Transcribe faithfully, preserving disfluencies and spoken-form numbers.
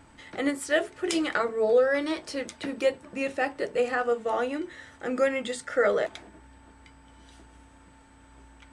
And instead of putting a roller in it to, to get the effect that they have of volume, I'm going to just curl it.